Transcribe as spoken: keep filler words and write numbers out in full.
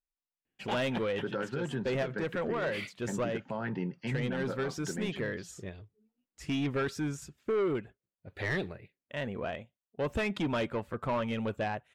language. The divergence just, they have different words, just like trainers versus sneakers. Yeah. Tea versus food. Apparently. Anyway. Well, thank you, Michael, for calling in with that.